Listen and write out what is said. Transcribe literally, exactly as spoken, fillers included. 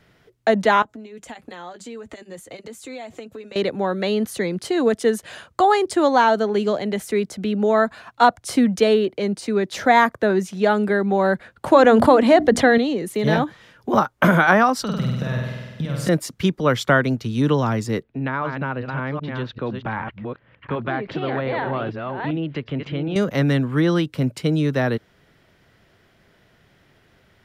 adapt new technology within this industry, I think we made it more mainstream too, which is going to allow the legal industry to be more up to date and to attract those younger, more quote unquote hip attorneys, you know? Yeah. Well, I also think that, you know, since people are starting to utilize it, now's not a time to just go back, go back to the way yeah, it was. Right? We need to continue and then really continue that